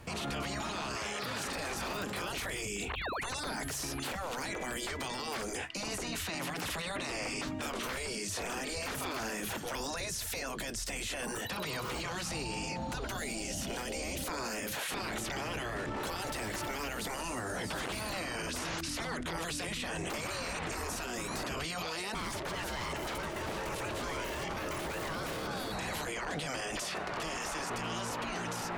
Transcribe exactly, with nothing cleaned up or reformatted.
H W I, Stans Hot Country. Relax, you're right where you belong. Easy favorites for your day. The Breeze ninety-eight point five, Raleigh's feel-good station. W B R Z, The Breeze ninety-eight point five. Facts matter. Context matters more. Breaking news. Smart conversation. eighty-eight Insight. W I N. Every argument. This is Dallas Sports.